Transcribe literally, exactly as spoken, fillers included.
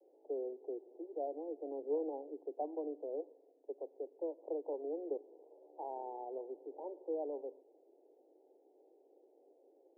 que, que tira, ¿no? Y que nos llena y que tan bonito es, que por cierto recomiendo a los visitantes, a los vecinos,